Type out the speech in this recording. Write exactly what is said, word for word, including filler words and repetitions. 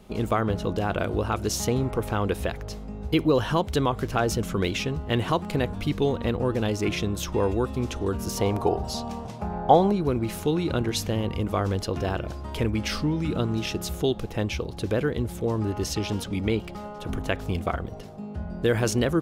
environmental data will have the same profound effect. It will help democratize information and help connect people and organizations who are working towards the same goals. Only when we fully understand environmental data can we truly unleash its full potential to better inform the decisions we make to protect the environment. There has never